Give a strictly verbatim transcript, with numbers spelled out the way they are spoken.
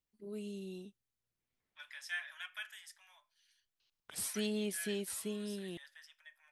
Uy, Porque, o sea, en una parte sí es como, como sí, mariquita de sí, todo, usted sí. ya después sí pone como